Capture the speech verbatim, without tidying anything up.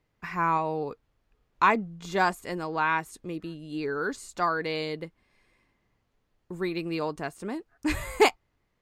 how I just in the last maybe year started reading the Old Testament.